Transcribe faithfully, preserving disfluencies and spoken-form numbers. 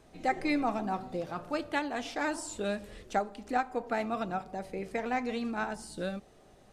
T'as mornard des rapouettes à la chasse, ciao quitte la copain mornard t'a fait faire la grimace.